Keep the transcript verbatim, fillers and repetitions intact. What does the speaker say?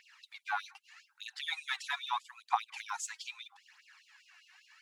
to be back. Uh, during my time off from the podcast, I came up